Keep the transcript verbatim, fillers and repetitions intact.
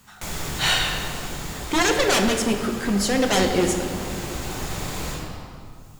The other thing that makes me concerned about it is